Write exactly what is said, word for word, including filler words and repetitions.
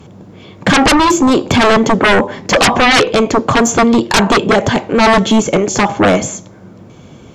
Companies need talent to grow, to operate, and to constantly update their technologies and softwares.